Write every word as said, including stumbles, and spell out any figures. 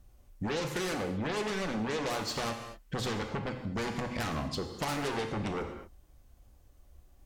Your family, your land, and your livestock deserve equipment they can count on. So find a local dealer